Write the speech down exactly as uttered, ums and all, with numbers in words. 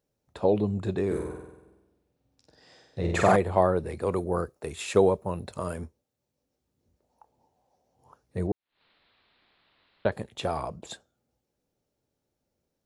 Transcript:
told them to do. They tried hard, they go to work, they show up on time. They work second jobs.